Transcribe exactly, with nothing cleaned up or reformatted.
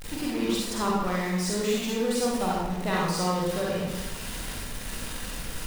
He reached the top where, so she drew herself up and found solid footing.